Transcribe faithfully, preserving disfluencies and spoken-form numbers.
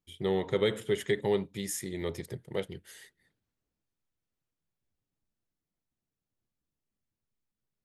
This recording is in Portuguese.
Não acabei porque depois fiquei com One Piece e não tive tempo para mais nenhum.